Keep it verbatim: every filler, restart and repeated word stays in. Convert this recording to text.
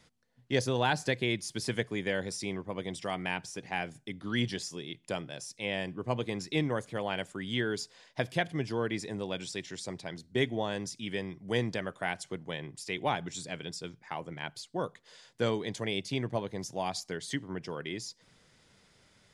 Yeah, so the last decade specifically there has seen Republicans draw maps that have egregiously done this. And Republicans in North Carolina for years have kept majorities in the legislature, sometimes big ones, even when Democrats would win statewide, which is evidence of how the maps work. Though in twenty eighteen, Republicans lost their supermajorities.